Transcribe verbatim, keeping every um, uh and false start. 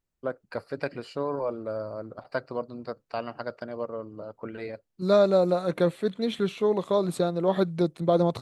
لك كفتك للشغل ولا احتجت برضه إن أنت تتعلم حاجات تانية بره الكلية؟ لا لا لا كفتنيش للشغل خالص، يعني الواحد بعد ما